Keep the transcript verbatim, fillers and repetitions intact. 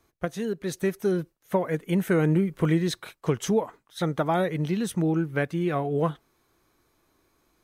Partiet blev stiftet for at indføre en ny politisk kultur, som der var en lille smule værdi og ord